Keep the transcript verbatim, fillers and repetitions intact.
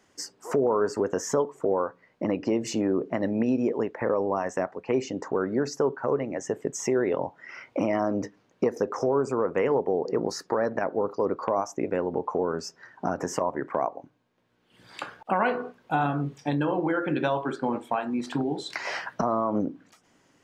fours with a Silk four, and it gives you an immediately parallelized application to where you're still coding as if it's serial. And if the cores are available, it will spread that workload across the available cores uh, to solve your problem. All right. Um, and Noah, where can developers go and find these tools? Um,